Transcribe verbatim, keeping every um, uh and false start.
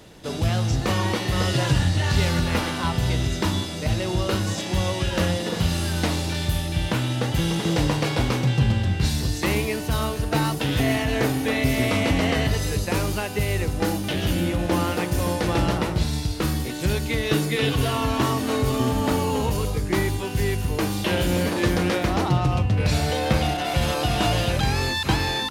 The Wells Bone Mullen, Jeremy Hopkins, belly was swollen. We're singing songs about the better bed. The sounds I did it woke me in Wanakoma. He took his guitar on the road. The grateful people shuddered.